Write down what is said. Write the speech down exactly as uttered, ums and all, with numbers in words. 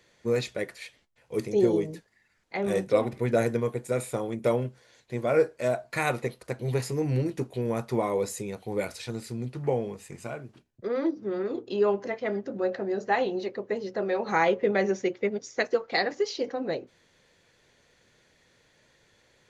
nos aspectos, oitenta e oito. Sim, é É, muito logo bom. depois da redemocratização. Então, tem várias. É, cara, tem que tá conversando muito com o atual, assim, a conversa, achando isso muito bom, assim, sabe? Uhum. E outra que é muito boa é Caminhos da Índia, que eu perdi também o hype, mas eu sei que fez muito sucesso e eu quero assistir também.